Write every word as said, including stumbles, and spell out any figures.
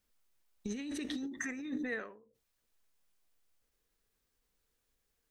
Gente, que incrível!